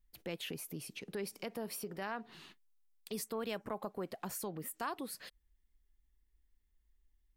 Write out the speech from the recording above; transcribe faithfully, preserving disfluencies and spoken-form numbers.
пять-шесть тысяч. То есть это всегда история про какой-то особый статус.